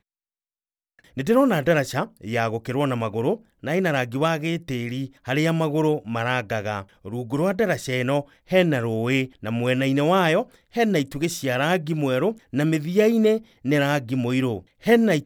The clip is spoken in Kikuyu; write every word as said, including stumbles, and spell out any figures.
Nĩndĩrona ndaraca ya gũkĩrwo na magũrũ na ĩna rangi wa gĩtĩri harĩa magũrũ marangaga. Rungu rwa ndaraca ĩno hena rũĩ na mwena-inĩ wayo hena itugĩ cia rangi mwerũ na mĩthia-inĩ nĩ rangi mũirũ. Hena